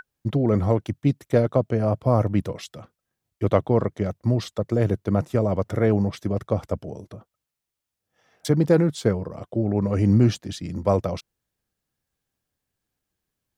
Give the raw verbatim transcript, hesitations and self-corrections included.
Tuulen halki pitkää kapeaa paarvitosta, jota korkeat mustat lehdettömät jalavat reunustivat kahta puolta. Se, mitä nyt seuraa, kuuluu noihin mystisiin valtaus